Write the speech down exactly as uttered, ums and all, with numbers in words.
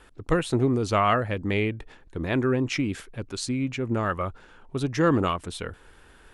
The person whom the Tsar had made commander-in-chief at the siege of Narva was a German officer.